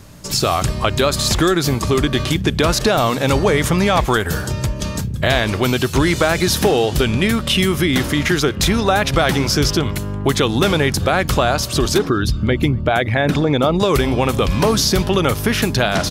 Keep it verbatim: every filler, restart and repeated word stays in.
sock, a dust skirt is included to keep the dust down and away from the operator. And when the debris bag is full, the new Q V features a two-latch bagging system, which eliminates bag clasps or zippers, making bag handling and unloading one of the most simple and efficient tasks.